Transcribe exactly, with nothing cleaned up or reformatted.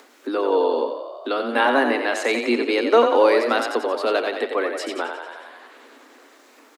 ¿Lo, lo nadan en aceite hirviendo o es más como solamente por encima?